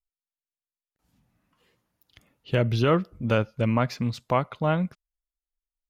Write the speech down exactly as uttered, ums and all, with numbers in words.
He observed that the maximum spark length